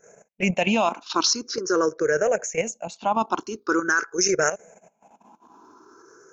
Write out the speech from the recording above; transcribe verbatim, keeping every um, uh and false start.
L'interior, farcit fins a l'altura de l'accés, es troba partit per un arc ogival.